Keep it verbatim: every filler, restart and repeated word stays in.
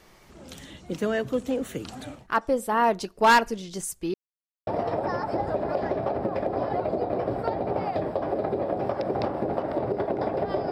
Então é o que eu tenho feito. Apesar de quarto de despejo,